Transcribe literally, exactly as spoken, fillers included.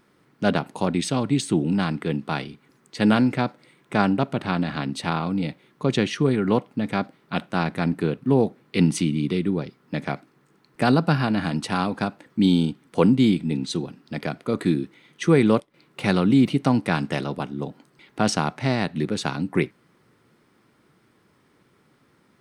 ระดับคอร์ติซอลที่สูงนานเกินไปฉะนั้นครับการรับประทานอาหารเช้าเนี่ยก็จะช่วยลดนะครับอัตราการเกิดโรค เอ็น ซี ดี ได้ด้วยนะครับการรับประทานอาหารเช้าครับมีผลดีอีกหนึ่งส่วนนะครับก็คือช่วยลดแคลอรี่ที่ต้องการแต่ละวันลงภาษาแพทย์หรือภาษาอังกฤษ